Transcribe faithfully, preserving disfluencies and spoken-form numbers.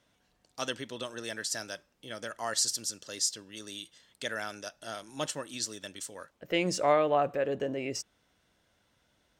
other people don't really understand that, you know, there are systems in place to really get around that uh, much more easily than before. Things are a lot better than they used to.